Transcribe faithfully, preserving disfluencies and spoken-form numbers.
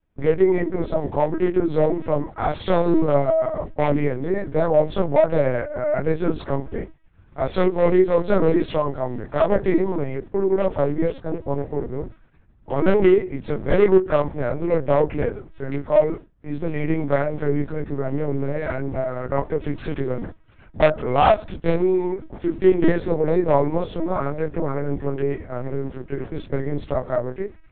getting into some competitive zone from Astral uh, Poly, and they, they have also bought a, a adhesives company. Astral Poly is also a very strong company. Kabatti మనం ఎప్పుడు కూడా five years కానీ కొనకూడదు. కొనండి, it's a very good company, అందులో doubt లేదు. Fevicol is the leading brand, Fevicol ఇవన్నీ ఉన్నాయి, and doctor Fixit ఇవన్నీ. But last ten fifteen days లో కూడా ఇది almost hundred to hundred and twenty hundred and fifty rupees పెరిగిన స్టాక్ కాబట్టి